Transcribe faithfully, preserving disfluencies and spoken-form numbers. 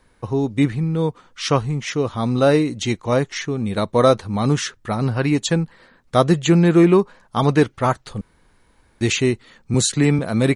সহ বিভিন্ন সহিংস হামলায় যে কয়েকশো নিরাপরাধ মানুষ প্রাণ হারিয়েছেন তাদের জন্য রইল আমাদের প্রার্থনা। দেশে মুসলিম আমেরিকান